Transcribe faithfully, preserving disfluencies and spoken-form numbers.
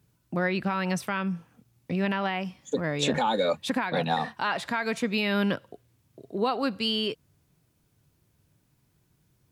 Where are you calling us from? Are you in L A? Where are you? Chicago. Chicago. Right now. Uh, Chicago Tribune. What would be